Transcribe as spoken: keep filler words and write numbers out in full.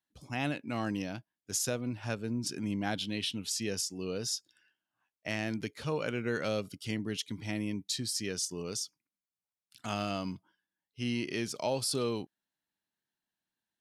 Planet Narnia, The Seven Heavens in the Imagination of C S. Lewis, and the co-editor of the Cambridge Companion to C S. Lewis. Um, he is also